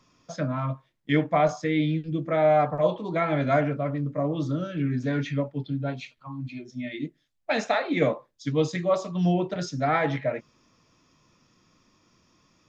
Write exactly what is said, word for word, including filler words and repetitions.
Eu passei indo para outro lugar, na verdade, eu estava indo para Los Angeles, aí eu tive a oportunidade de ficar um diazinho aí. Mas tá aí, ó. Se você gosta de uma outra cidade, cara,